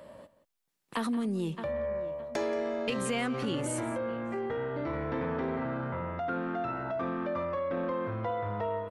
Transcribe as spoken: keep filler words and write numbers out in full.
Harmonier. Exam piece.